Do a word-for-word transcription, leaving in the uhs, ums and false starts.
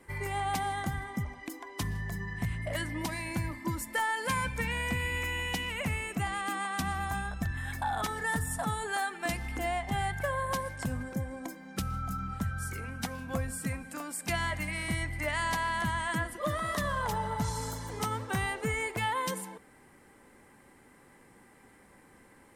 Es muy injusta la vida, ahora sola me quedo yo, sin rumbo y sin tus caricias. Oh, no me digas.